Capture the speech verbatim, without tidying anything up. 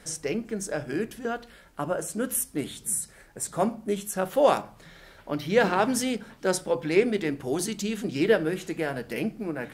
des Denkens erhöht wird, aber es nützt nichts. Es kommt nichts hervor. Und hier haben Sie das Problem mit dem Positiven. Jeder möchte gerne denken und